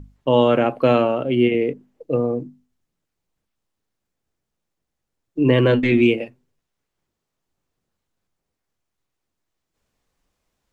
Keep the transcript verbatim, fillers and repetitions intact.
और आपका ये अ, नैना देवी है।